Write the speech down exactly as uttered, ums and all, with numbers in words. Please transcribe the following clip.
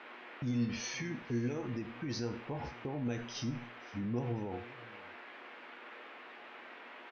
Il fut l'un des plus importants maquis du Morvan.